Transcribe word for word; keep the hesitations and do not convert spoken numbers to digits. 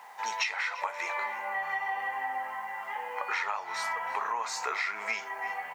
не чаша повек. Пожалуйста, просто живи.